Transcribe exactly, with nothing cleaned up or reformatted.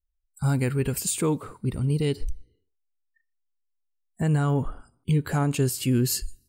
I'll get rid of the stroke, we don't need it. And now you can't just use